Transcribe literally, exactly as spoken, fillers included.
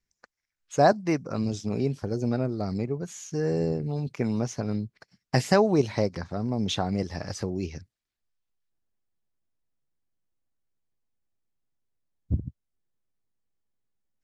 ساعات بيبقى مزنوقين فلازم انا اللي اعمله، بس آه، ممكن مثلا اسوي الحاجة، فاهمة؟ مش اعملها، اسويها.